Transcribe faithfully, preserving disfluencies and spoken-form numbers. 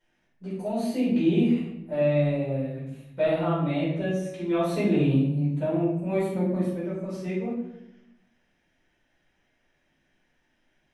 De conseguir eh, ferramentas que me auxiliem. Então, com esse meu conhecimento, eu consigo.